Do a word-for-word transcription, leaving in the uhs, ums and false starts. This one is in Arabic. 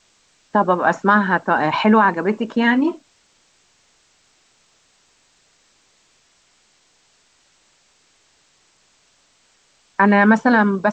طب ابقى اسمعها. ط- حلوة عجبتك يعني؟ انا مثلا